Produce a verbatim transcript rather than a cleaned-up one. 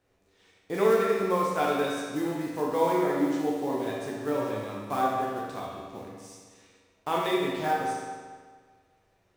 In order to get the most out of this, we will be foregoing our usual format to grill him on five different talking points. I'm Nathan Capison.